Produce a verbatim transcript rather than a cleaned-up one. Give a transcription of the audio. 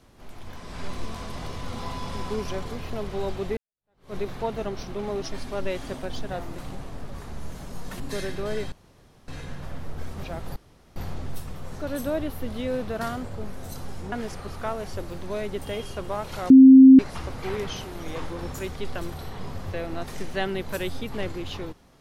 Дуже гучно було, будинок так ходив ходором, що думали, що складеться перший раз таки в коридорі. Жах. В коридорі сиділи до ранку. Я не спускалася, бо двоє дітей, собака, їх спакуєш. Ну, якби в укритті там, це у нас підземний перехід найближчий.